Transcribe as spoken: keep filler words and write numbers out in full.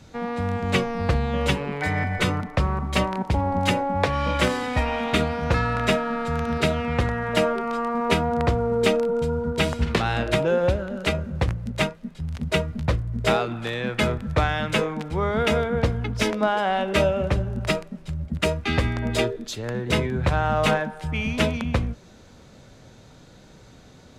Tell you how I feel.